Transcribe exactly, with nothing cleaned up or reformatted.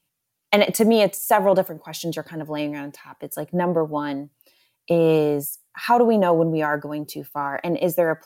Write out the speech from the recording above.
And it, to me, it's several different questions you're kind of laying on top. It's like, number one is, how do we know when we are going too far? And is there a